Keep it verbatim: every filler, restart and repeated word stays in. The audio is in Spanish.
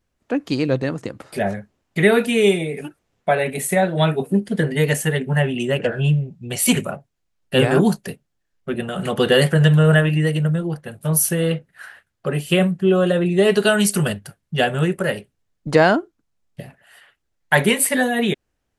Tranquilo, tenemos tiempo. Claro. Creo que para que sea como algo justo tendría que hacer alguna habilidad que a mí me sirva, que a mí me ¿Ya? guste. Porque no, no podría desprenderme de una habilidad que no me guste. Entonces, por ejemplo, la habilidad de tocar un instrumento. Ya, me voy por ahí. ¿Ya? Ya. ¿A quién se la daría?